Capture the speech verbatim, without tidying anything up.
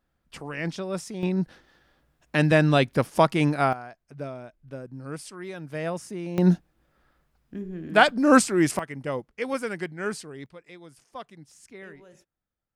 tarantula scene, and then like the fucking uh, the the nursery unveil scene. Mm-hmm. That nursery is fucking dope. It wasn't a good nursery, but it was fucking scary. It was